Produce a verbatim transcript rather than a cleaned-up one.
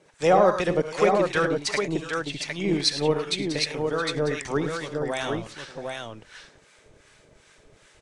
They are a bit of a quick and dirty technique that you can use in order to take a very, very brief look around.